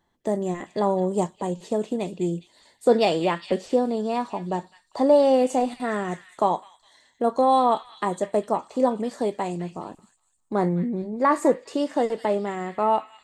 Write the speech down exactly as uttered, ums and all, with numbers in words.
ตอนเนี้ยเราอยากไปเที่ยวที่ไหนดี ส่วนใหญ่อยากไปเที่ยวในแง่ของแบบทะเลชายหาดเกาะแล้วก็อาจจะไปเกาะที่เราไม่เคยไปมาก่อนเหมือนล่าสุดที่เคยไปมาก็